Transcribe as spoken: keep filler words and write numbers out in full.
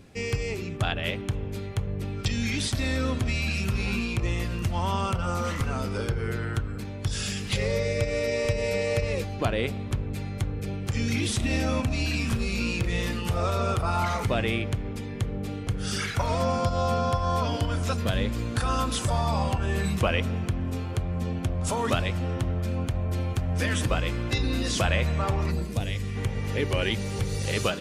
Pare. Do you still believe in one another? Hey, buddy. Do you still believe in love, buddy? Oh, if the buddy comes falling, buddy. For buddy. There's buddy. Buddy. Buddy. Hey, buddy. Hey, buddy.